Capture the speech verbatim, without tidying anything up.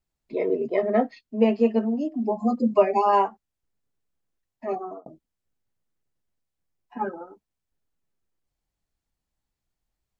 क्या मिल गया है ना। मैं क्या करूंगी, एक बहुत बड़ा। हाँ हाँ